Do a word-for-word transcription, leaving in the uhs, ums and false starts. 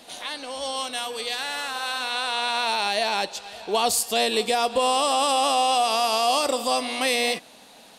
حنونة وياك وسط القبر ضمي